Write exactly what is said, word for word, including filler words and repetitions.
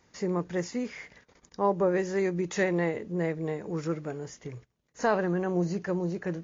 pre svih obaveza i običajne dnevne užurbanosti. Savremena muzika, muzika